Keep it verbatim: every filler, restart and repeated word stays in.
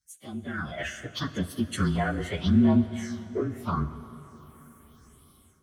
Skandal erschüttert das Viktorianische England und von